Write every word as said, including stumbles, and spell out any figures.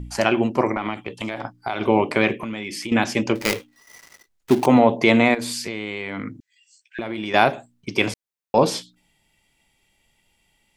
hacer algún programa que tenga algo que ver con medicina. Siento que tú como tienes eh, la habilidad y tienes voz,